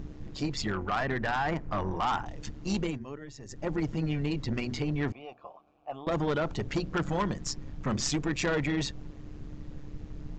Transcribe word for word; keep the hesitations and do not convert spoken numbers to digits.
Keeps your ride or die alive. eBay Motors has everything you need to maintain your vehicle and level it up to peak performance. From superchargers